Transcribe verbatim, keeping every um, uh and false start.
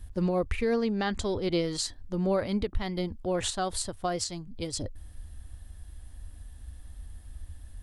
The more purely mental it is, the more independent or self-sufficing is it.